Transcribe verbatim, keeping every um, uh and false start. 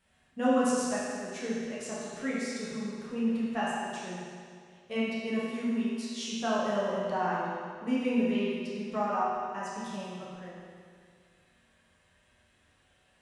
No one suspected the truth except a priest to whom the queen confessed the truth, and in a few weeks she fell ill and died, leaving the baby to be brought up as became a prince.